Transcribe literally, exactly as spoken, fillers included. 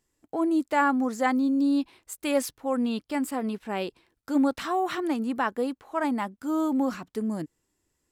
Anita मुरजानीनि stage फ'रनि केन्सारनिफ्राय गोमोथाव हामनायनि बागै फरायना गोमोहाबदोंमोन।